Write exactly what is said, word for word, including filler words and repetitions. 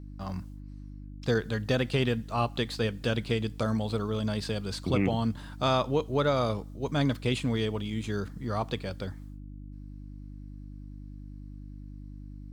Um, they're they're dedicated optics. They have dedicated thermals that are really nice. They have this clip mm-hmm. on. Uh, what what uh what magnification were you able to use your your optic at there?